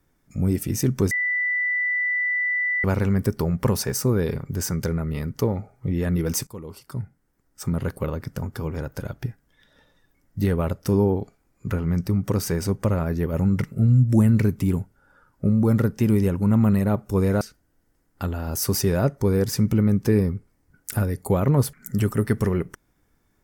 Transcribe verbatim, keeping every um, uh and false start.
muy difícil, pues lleva realmente todo un proceso de desentrenamiento y a nivel psicológico. Eso me recuerda que tengo que volver a terapia. Llevar todo realmente un proceso para llevar un, un buen retiro. Un buen retiro y de alguna manera poder a, a la sociedad, poder simplemente adecuarnos. Yo creo que por,